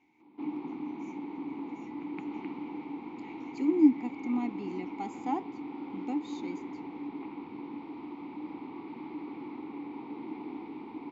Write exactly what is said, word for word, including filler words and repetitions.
Тюнинг автомобиля Passat бэ шесть.